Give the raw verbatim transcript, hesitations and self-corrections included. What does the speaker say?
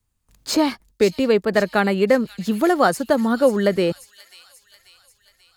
ச்சே, பெட்டி வைப்பதற்கான இடம் இவ்வளவு அசுத்தமாக உள்ளதே